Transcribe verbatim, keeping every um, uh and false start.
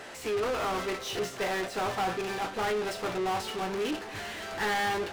seal uh, which is there itself. I've been applying this for the last one week and